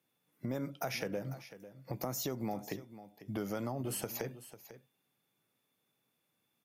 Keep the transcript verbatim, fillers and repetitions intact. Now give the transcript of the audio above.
Même H L M ont ainsi augmenté, devenant de ce fait